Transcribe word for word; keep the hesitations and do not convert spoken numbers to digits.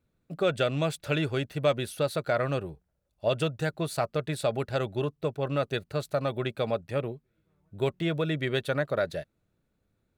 ଙ୍କ ଜନ୍ମସ୍ଥଳୀ ହୋଇଥିବା ବିଶ୍ୱାସ କାରଣରୁ ଅଯୋଧ୍ୟାକୁ ସାତଟି ସବୁଠାରୁ ଗୁରୁତ୍ୱପୂର୍ଣ୍ଣ ତୀର୍ଥସ୍ଥାନଗୁଡ଼ିକ ମଧ୍ୟରୁ ଗୋଟିଏ ବୋଲି ବିବେଚନା କରାଯାଏ ।